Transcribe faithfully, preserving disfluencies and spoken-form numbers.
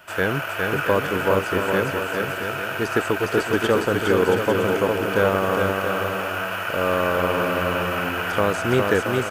F M, patru Vați F M, este făcută special pentru Europa, pentru a putea uh, transmite